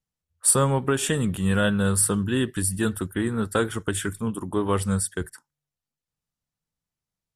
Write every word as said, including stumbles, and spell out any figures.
В своем обращении к Генеральной Ассамблее президент Украины также подчеркнул другой важный аспект.